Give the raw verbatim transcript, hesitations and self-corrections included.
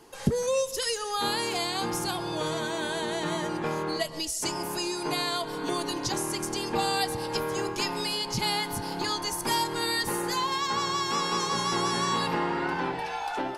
Prove to you I am someone. Let me sing for you now, more than just sixteen bars. If you give me a chance, you'll discover a song.